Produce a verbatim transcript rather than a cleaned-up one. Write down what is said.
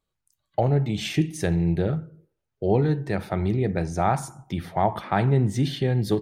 Ohne die schützende Rolle der Familie besaß die Frau keinen sicheren sozialen